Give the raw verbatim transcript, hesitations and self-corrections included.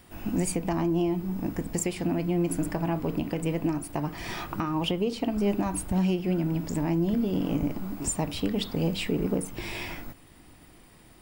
заседании, посвященном Дню медицинского работника девятнадцатого, а уже вечером девятнадцатого июня мне позвонили и сообщили, что я еще явилась